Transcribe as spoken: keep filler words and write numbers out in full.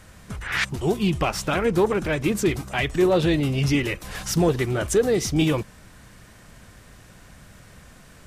Ну и по старой доброй традиции, ай-приложение недели. Смотрим на цены, смеем.